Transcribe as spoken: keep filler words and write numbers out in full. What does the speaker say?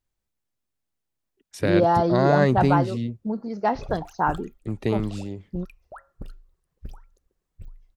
E Certo. aí é um Ah, trabalho entendi. muito desgastante, sabe? Entendi.